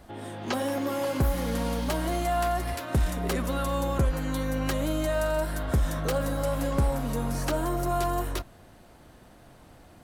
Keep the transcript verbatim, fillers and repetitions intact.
Моя, моя, моя, маяк, и плыву раненый я. Love you, love you, love you, слова.